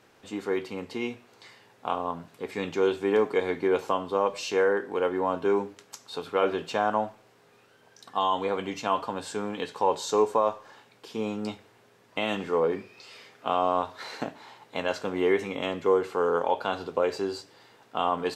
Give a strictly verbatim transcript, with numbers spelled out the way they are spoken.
for A T and T. Um, if you enjoyed this video, go ahead and give it a thumbs up, share it, whatever you want to do. Subscribe to the channel. Um, we have a new channel coming soon. It's called Sofa King Android. Uh, and that's going to be everything Android for all kinds of devices. Um, it's